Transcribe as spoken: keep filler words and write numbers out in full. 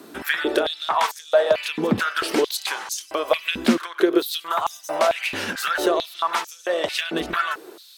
Wie deine ausgeleierte Mutter, du Schmutzkind. Bewaffnete Gucke bis zu einer Mike. Solche Aufnahmen würde ich ja nicht mal